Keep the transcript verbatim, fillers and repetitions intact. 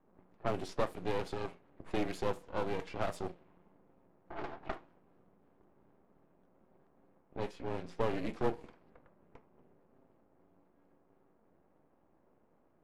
kind of just left it there to save yourself all the extra hassle. Next, you want to install your eCloak.